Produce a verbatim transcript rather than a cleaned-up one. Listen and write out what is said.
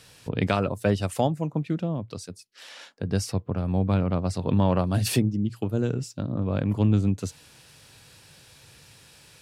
Egal auf welcher Form von Computer, ob das jetzt der Desktop oder Mobile oder was auch immer oder meinetwegen die Mikrowelle ist. Ja, aber im Grunde sind das